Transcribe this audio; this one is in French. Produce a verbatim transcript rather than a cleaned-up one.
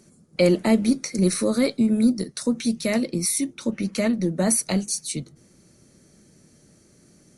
Elle habite les forêts humides tropicales et subtropicales de basse altitude.